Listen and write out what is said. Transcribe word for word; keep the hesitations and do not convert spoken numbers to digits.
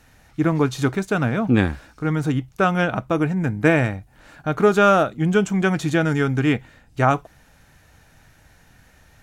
이런 걸 지적했잖아요. 네. 그러면서 입당을 압박을 했는데 아, 그러자 윤 전 총장을 지지하는 의원들이 야